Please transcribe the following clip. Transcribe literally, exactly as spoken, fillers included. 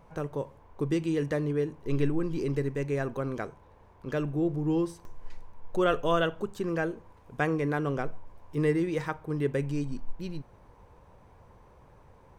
tal ko ko begeyel daniwel e ngel wondi e nder begeyal gongal ngal goobu rose kural oral kuccingal bange nanongal ina rewi e hakkunde bageji ɗiɗi